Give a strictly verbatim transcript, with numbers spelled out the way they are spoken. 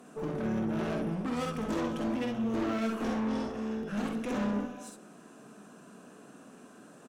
Bước vô trong hiên hoa khúc hát ca